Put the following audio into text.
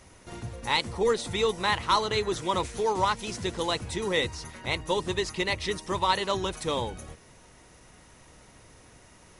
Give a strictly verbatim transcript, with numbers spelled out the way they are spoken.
At Coors Field, Matt Holliday was one of four Rockies to collect two hits, and both of his connections provided a lift home.